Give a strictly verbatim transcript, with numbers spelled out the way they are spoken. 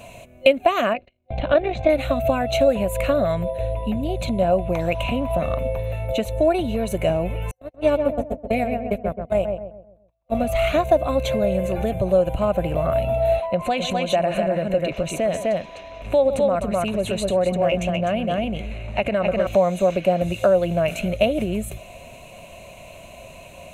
In fact, to understand how far chili has come, you need to know where it came from. Just forty years ago, Santiago was a very different place. Almost half of all Chileans live below the poverty line. Inflation was at one hundred fifty percent. Full democracy was restored in nineteen ninety. Economic reforms were begun in the early nineteen eighties.